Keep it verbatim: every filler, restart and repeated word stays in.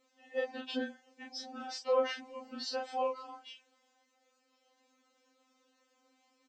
Der Verständnis des Deutschen Bundes erfolgreich.